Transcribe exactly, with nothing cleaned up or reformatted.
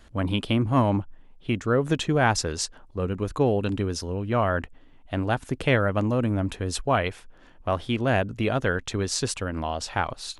When he came home, he drove the two asses, loaded with gold, into his little yard, and left the care of unloading them to his wife, while he led the other to his sister-in-law's house.